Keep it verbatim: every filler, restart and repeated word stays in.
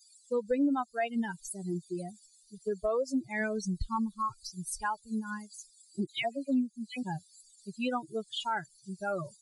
"We'll bring them up right enough," said Anthea, "with their bows and arrows and tomahawks and scalping knives and everything you can think of, if you don't look sharp and go."